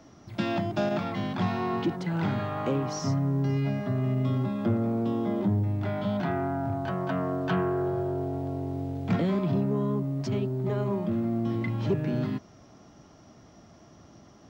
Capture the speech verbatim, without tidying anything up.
Guitar Ace. And he won't take no hippie.